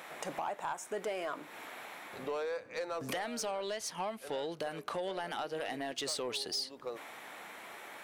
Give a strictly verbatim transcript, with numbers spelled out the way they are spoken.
to bypass the dam. Dams are less harmful than coal and other energy sources.